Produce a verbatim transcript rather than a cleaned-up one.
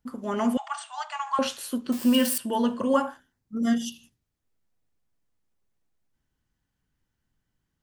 Que bom, não vou pôr cebola, que eu não gosto de comer cebola crua, mas